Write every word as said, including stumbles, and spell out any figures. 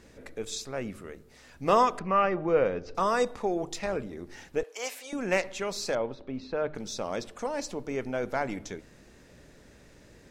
of slavery. Mark my words, I, Paul, tell you that if you let yourselves be circumcised, Christ will be of no value to you.